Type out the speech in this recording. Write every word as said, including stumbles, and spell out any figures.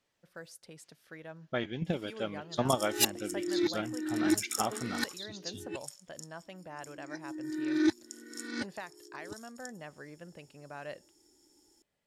first taste of freedom. Bei If you Winterwetter were mit young enough, Sommerreifen that unterwegs zu excitement sein, likely kann eine caused the Strafe belief that you're nach sich ziehen. invincible, that nothing bad would ever happen to you. In fact, I remember never even thinking about it.